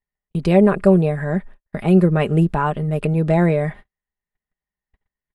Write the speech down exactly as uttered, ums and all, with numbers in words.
He dared not go near her. Her anger might leap out and make a new barrier.